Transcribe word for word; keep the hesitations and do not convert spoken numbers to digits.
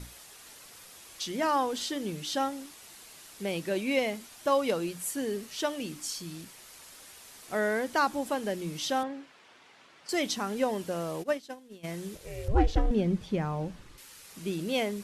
只要是女生，每个月都有一次生理期，而大部分的女生最常用的卫生棉与卫生棉条里面